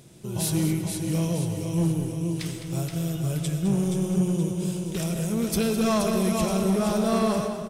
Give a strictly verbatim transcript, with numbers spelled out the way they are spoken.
سیاه من مجنون در امتداد کربلا